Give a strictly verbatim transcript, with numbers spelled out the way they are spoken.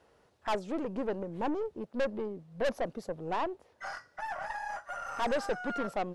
has really given me money. It made me bought some piece of land. And also put in some